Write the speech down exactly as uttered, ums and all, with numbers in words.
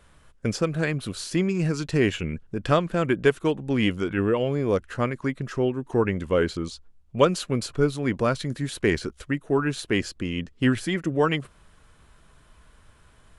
and sometimes with seeming hesitation, that Tom found it difficult to believe that they were only electronically controlled recording devices. Once, when supposedly blasting through space at three-quarters space speed, he received a warning